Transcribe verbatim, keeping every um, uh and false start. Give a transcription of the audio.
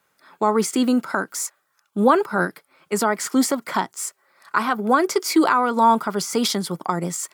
while receiving perks. One perk is our exclusive cuts. I have one to two hour long conversations with artists